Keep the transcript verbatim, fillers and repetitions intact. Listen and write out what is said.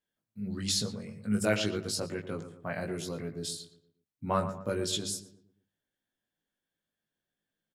recently, and it's actually like the subject of my editor's letter this month, but it's just